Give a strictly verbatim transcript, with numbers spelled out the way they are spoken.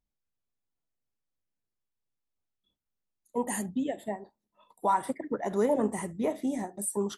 انت هتبيع فعلا. وعلى فكره، والادويه ما انت هتبيع فيها، بس المشكله